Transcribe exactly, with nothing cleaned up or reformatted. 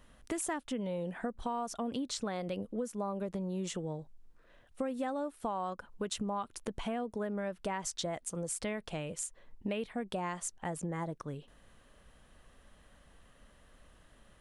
This afternoon, her pause on each landing was longer than usual, for a yellow fog, which mocked the pale glimmer of gas jets on the staircase, made her gasp asthmatically.